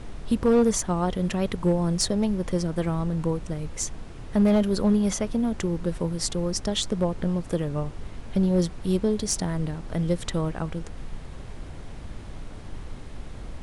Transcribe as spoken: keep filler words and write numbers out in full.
He pulled this hard and tried to go on swimming with his other arm and both legs, and then it was only a second or two before his toes touched the bottom of the river, and he was able to stand up and lift her out of the